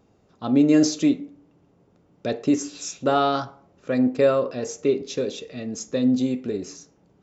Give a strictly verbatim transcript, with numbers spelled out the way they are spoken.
Armenian Street, Bethesda Frankel Estate Church and Stangee Place